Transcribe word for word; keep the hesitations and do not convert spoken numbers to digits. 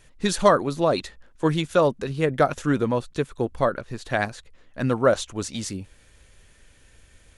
His heart was light, for he felt that he had got through the most difficult part of his task, and the rest was easy.